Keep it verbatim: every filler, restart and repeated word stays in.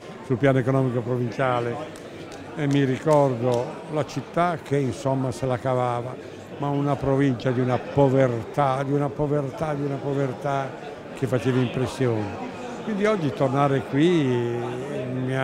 sul piano economico provinciale e mi ricordo la città che insomma se la cavava, ma una provincia di una povertà, di una povertà, di una povertà che faceva impressione. Quindi oggi tornare qui mi ha